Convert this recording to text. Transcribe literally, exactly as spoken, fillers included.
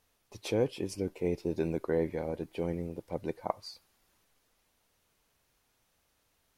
The church is located in the graveyard adjoining the public house.